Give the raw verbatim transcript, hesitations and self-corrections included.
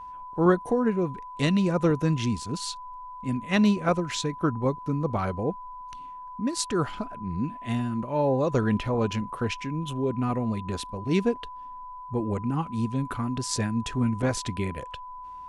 or recorded of any other than Jesus in any other sacred book than the Bible, Mister Hutton and all other intelligent Christians would not only disbelieve it, but would not even condescend to investigate it.